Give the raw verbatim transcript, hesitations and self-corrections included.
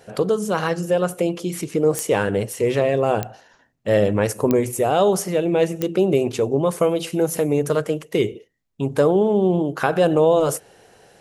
Todas as rádios elas têm que se financiar, né? Seja ela é, mais comercial ou seja ela mais independente. Alguma forma de financiamento ela tem que ter. Então, cabe a nós